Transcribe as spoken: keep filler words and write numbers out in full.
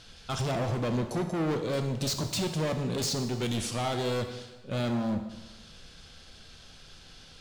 Ach ja, auch über Moukoko ähm, diskutiert worden ist und über die Frage, ähm,